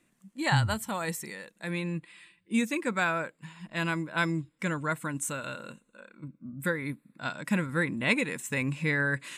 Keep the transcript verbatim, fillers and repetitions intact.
Yeah, that's how I see it. I mean, you think about, and I'm I'm going to reference a, a very uh, kind of a very negative thing here.